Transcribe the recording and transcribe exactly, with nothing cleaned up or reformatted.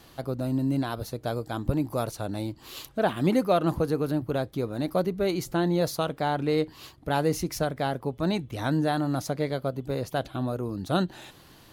को दैनन्दिन आवश्यकताको काम पनि गर्छ नै। र हामीले गर्न खोजेको चाहिँ कुरा के हो भने कतिपय स्थानीय सरकारले प्रादेशिक सरकारको पनि ध्यान जान नसकेका कतिपय यस्ता ठाउँहरू हुन्छन्